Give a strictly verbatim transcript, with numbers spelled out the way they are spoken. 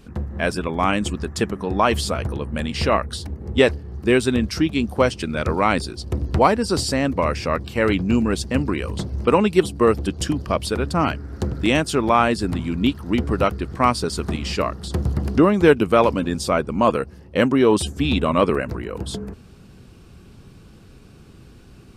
as it aligns with the typical life cycle of many sharks. Yet, there's an intriguing question that arises. Why does a sandbar shark carry numerous embryos, but only gives birth to two pups at a time? The answer lies in the unique reproductive process of these sharks. During their development inside the mother, embryos feed on other embryos.